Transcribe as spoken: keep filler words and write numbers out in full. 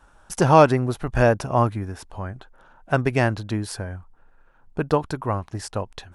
Mister Harding was prepared to argue this point, and began to do so, but Doctor Grantley stopped him.